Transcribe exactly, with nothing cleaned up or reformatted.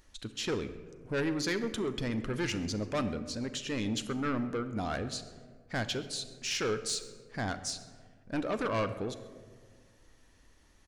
of Chile, where he was able to obtain provisions in abundance in exchange for Nuremberg knives, hatchets, shirts, hats, and other articles